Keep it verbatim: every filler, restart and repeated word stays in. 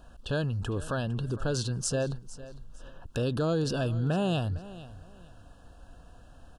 Turning to a friend, the president said, "There goes a man."